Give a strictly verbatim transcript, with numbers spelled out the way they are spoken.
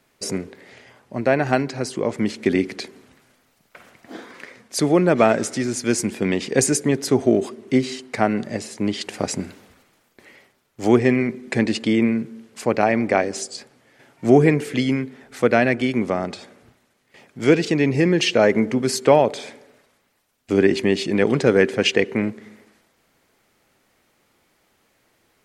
und deine Hand hast du auf mich gelegt. Zu wunderbar ist dieses Wissen für mich. Es ist mir zu hoch. Ich kann es nicht fassen. Wohin könnte ich gehen vor deinem Geist? Wohin fliehen vor deiner Gegenwart? Würde ich in den Himmel steigen, du bist dort. Würde ich mich in der Unterwelt verstecken,